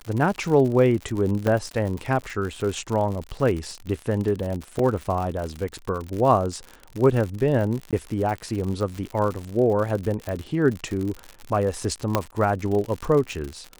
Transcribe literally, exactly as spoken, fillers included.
The natural way to invest and capture so strong a place, defended and fortified as Vicksburg was, would have been if the axioms of the art of war had been adhered to by a system of gradual approaches,